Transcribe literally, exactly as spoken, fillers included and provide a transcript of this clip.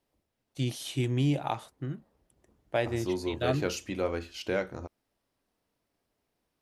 die Chemie achten bei Ach den so, so welcher Spielern. Spieler welche Stärken hat.